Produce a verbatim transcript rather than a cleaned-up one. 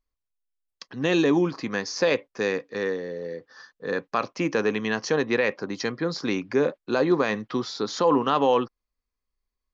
nelle ultime sette eh, eh, partite ad eliminazione diretta di Champions League, la Juventus solo una volta